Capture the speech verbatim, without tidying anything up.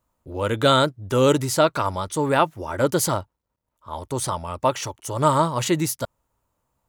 वर्गांत दर दिसा कामाचो व्याप वाडत आसा, हांव तो सांबाळपाक शकचोना अशें दिसता.